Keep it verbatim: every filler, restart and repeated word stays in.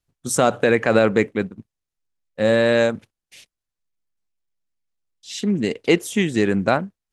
Bu saatlere kadar bekledim. Ee, Şimdi Etsy üzerinden